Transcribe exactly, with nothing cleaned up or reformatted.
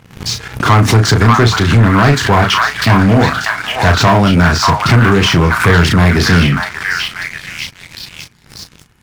conflicts of interest to Human Rights Watch, and more. That's all in the September issue of Fairs magazine.